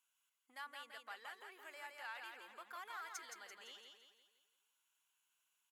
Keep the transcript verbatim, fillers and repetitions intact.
நாம இந்த பல்லாங்குழி விளையாட்டு ஆடி ரொம்ப காலம் ஆச்சுல்ல மதனி.